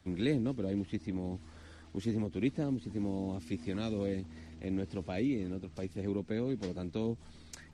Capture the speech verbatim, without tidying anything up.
inglés, ¿no? Pero hay muchísimos muchísimos turistas, muchísimos aficionados en, en nuestro país, en otros países europeos, y por lo tanto